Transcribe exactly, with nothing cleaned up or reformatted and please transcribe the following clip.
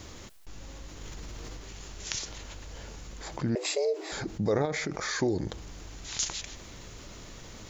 включи барашек шон